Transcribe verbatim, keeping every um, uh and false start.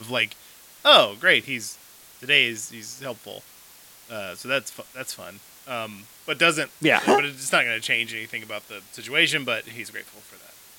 of like, oh, great, he's today is he's helpful. Uh, so that's fu- that's fun. Um, but doesn't yeah. But it's not going to change anything about the situation. But he's grateful for that.